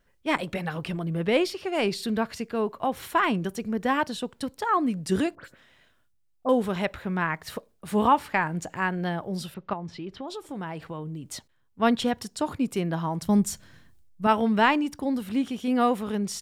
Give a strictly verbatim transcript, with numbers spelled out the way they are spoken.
Ja, ik ben daar ook helemaal niet mee bezig geweest. Toen dacht ik ook, oh fijn, dat ik me daar dus ook totaal niet druk over heb gemaakt. vo- Voorafgaand aan eh, onze vakantie. Het was er voor mij gewoon niet. Want je hebt het toch niet in de hand. Want waarom wij niet konden vliegen ging over een